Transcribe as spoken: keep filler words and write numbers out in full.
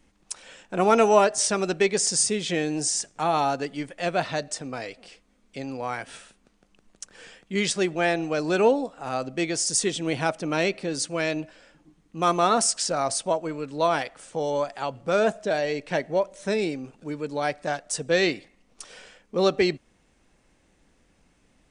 And I wonder what some of the biggest decisions are that you've ever had to make in life. Usually when we're little, uh, the biggest decision we have to make is when Mum asks us what we would like for our birthday cake, what theme we would like that to be. Will it be